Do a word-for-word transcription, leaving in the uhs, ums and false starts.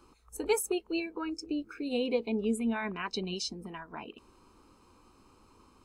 So this week we are going to be creative and using our imaginations in our writing.